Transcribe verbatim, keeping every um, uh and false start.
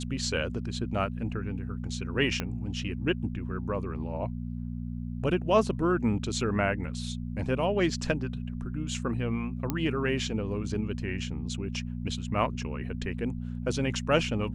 be said that this had not entered into her consideration when she had written to her brother-in-law, but it was a burden to Sir Magnus, and had always tended to produce from him a reiteration of those invitations which Missus Mountjoy had taken as an expression of